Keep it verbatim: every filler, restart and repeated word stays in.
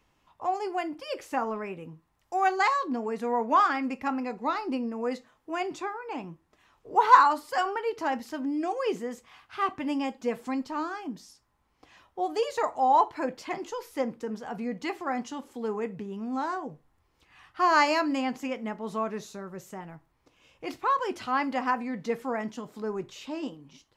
only when deaccelerating, or a loud noise or a whine becoming a grinding noise when turning. Wow, so many types of noises happening at different times. Well, these are all potential symptoms of your differential fluid being low. Hi, I'm Nancy at Nibbles Auto Service Center. It's probably time to have your differential fluid changed.